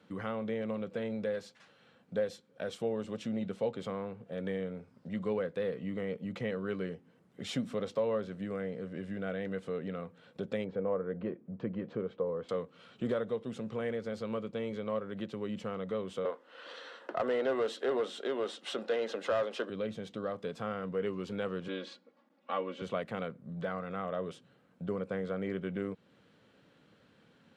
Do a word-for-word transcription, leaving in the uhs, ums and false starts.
You hound in on the thing that's that's as far as what you need to focus on, and then you go at that. You can't you can't really shoot for the stars if you ain't if, if you're not aiming for, you know, the things in order to get to get to the stars. So you got to go through some planets and some other things in order to get to where you're trying to go. So I mean, it was it was it was some things, some trials and tribulations throughout that time, but it was never just I was just like kind of down and out. I was doing the things I needed to do.